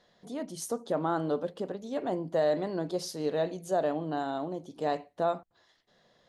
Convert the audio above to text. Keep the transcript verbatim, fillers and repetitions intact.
Io ti sto chiamando perché praticamente mi hanno chiesto di realizzare una- un'etichetta